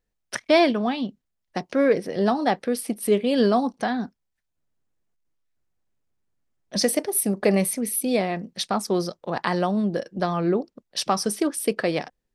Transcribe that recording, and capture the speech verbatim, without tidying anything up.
Très loin. Ça peut, l'onde, elle peut s'étirer longtemps. Je ne sais pas si vous connaissez aussi, euh, je pense aux, à l'onde dans l'eau. Je pense aussi aux séquoias.